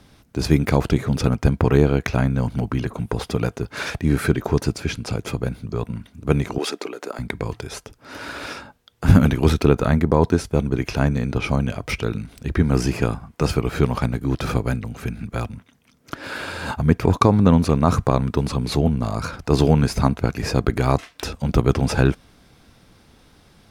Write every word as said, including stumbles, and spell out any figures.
Deswegen kaufte ich uns eine temporäre, kleine und mobile Komposttoilette, die wir für die kurze Zwischenzeit verwenden würden, wenn die große Toilette eingebaut ist. Wenn die große Toilette eingebaut ist, werden wir die kleine in der Scheune abstellen. Ich bin mir sicher, dass wir dafür noch eine gute Verwendung finden werden. Am Mittwoch kommen dann unsere Nachbarn mit unserem Sohn nach. Der Sohn ist handwerklich sehr begabt und er wird uns helfen,